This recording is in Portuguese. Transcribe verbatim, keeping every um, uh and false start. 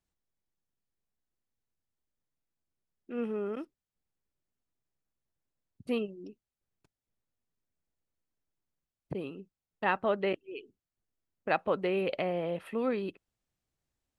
Uhum. Sim, sim. Para poder, para poder é, fluir.